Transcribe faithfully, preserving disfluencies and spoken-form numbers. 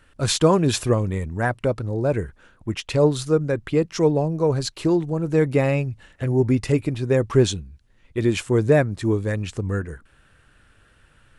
A stone is thrown in, wrapped up in a letter, which tells them that Pietro Longo has killed one of their gang and will be taken to their prison. It is for them to avenge the murder.